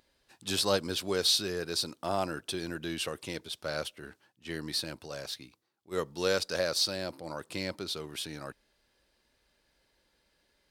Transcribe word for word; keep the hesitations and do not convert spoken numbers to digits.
Just like Miz West said, it's an honor to introduce our campus pastor, Jeremy Samplaski. We are blessed to have Samp on our campus overseeing our